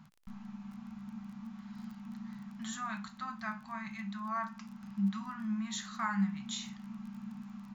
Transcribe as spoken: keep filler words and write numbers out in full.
джой кто такой эдуард дурмишханович